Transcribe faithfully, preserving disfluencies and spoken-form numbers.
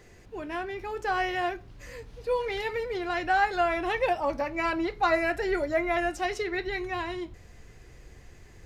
หัวหน้าไม่เข้าใจอะช่วงนี้ไม่มีรายได้เลยถ้าเกิดออกจากงานนี้ไปจะอยู่ยังไงจะใช้ชีวิตยังไง